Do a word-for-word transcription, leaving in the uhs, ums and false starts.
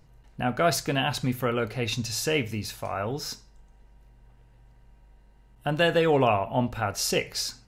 Now Geist is going to ask me for a location to save these files. And there they all are on pad six.